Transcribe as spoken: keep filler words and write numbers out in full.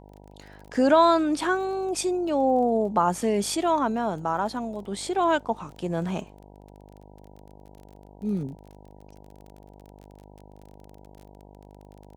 그런 향신료 맛을 싫어하면 마라샹궈도 싫어할 것 같기는 해. 음.